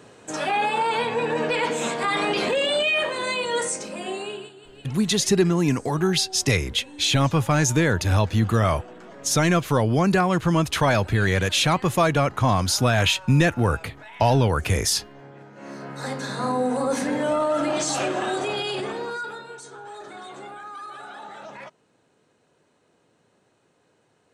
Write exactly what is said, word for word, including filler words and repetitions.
Did we just hit a million orders? Stage. Shopify's there to help you grow. Sign up for a one dollar per month trial period at shopify.com slash network. All lowercase.